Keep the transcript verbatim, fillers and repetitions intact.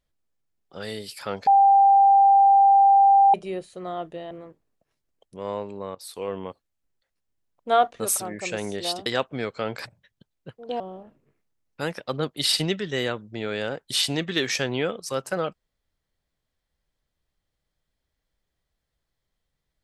Ay kanka, Diyorsun abi. vallahi sorma. Ne yapıyor Nasıl bir kanka üşengeçti. mesela? E, yapmıyor kanka. Ya. Kanka adam işini bile yapmıyor ya. İşini bile üşeniyor. Zaten artık